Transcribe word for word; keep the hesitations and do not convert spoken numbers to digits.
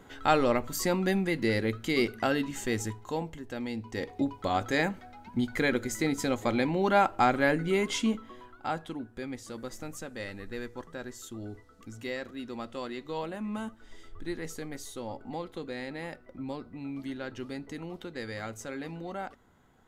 Allora, possiamo ben vedere che ha le difese completamente uppate. Mi credo che stia iniziando a fare le mura. A re al dieci. Ha truppe messo abbastanza bene. Deve portare su sgherri, domatori e golem. Per il resto è messo molto bene. Mol un villaggio ben tenuto. Deve alzare le mura.